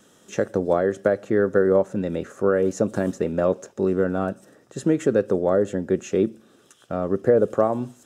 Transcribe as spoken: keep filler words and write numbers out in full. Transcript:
Check the wires back here. Very often they may fray. Sometimes they melt, believe it or not. Just make sure that the wires are in good shape. Uh, repair the problem.